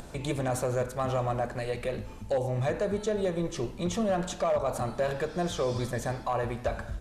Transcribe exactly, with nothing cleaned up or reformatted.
Იგი վնասազերծման ժամանակն է եկել, ով ում հետ է վիճել եւ ինչու։ Ինչու նրանք չկարողացան տեղ գտնել շոու բիզնեսյան արևի տակ։